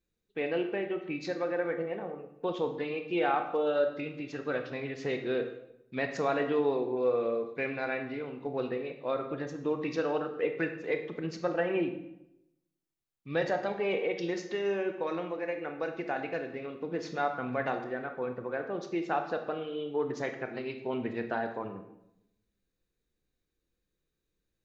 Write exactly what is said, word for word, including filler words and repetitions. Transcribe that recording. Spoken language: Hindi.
पैनल पे जो टीचर वगैरह बैठेंगे ना उनको सौंप देंगे कि आप अ, तीन टीचर को रख लेंगे, जैसे एक मैथ्स वाले जो अ, प्रेम नारायण जी हैं, उनको बोल देंगे, और कुछ ऐसे दो टीचर और एक प्रिंस- एक तो प्रिंसिपल रहेंगे ही। मैं चाहता हूँ कि एक लिस्ट, कॉलम वगैरह, एक नंबर की तालिका दे देंगे उनको कि इसमें आप नंबर डालते जाना, पॉइंट वगैरह, तो उसके हिसाब से अपन वो डिसाइड कर लेंगे कि कौन विजेता है कौन नहीं।